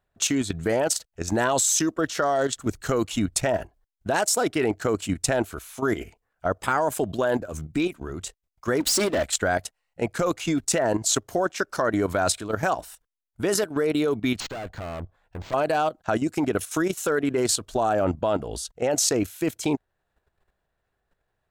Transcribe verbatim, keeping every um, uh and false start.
Choose Advanced is now supercharged with C O Q ten. That's like getting C O Q ten for free. Our powerful blend of beetroot, grapeseed extract, and C O Q ten supports your cardiovascular health. Visit radio beats dot com and find out how you can get a free thirty-day supply on bundles and save fifteen